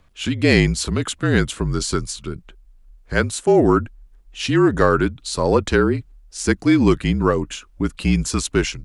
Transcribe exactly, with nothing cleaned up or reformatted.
She gained some experience from this incident. Henceforward, she regarded solitary, sickly-looking Roach with keen suspicion.